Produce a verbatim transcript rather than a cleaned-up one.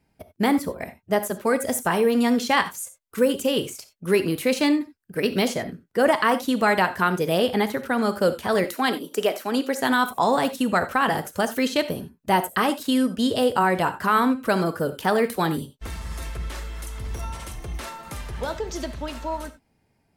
Mentor, that supports aspiring young chefs. Great taste, great nutrition, great mission. Go to I Q bar dot com today and enter promo code Keller twenty to get twenty percent off all I Q Bar products plus free shipping. That's I Q bar dot com, promo code Keller twenty. Welcome to the Point Forward